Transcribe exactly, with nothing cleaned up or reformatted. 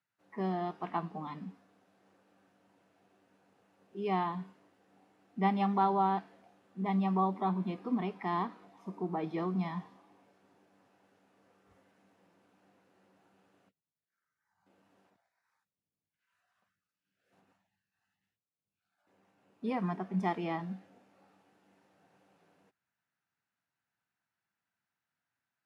ke perkampungan. Iya. Dan yang bawa dan yang bawa perahunya itu mereka, suku Bajaunya. Iya, mata pencarian.